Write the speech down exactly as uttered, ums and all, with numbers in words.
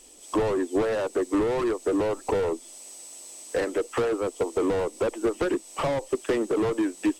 go is where the glory of the Lord goes and the presence of the Lord. That is a very powerful thing the Lord is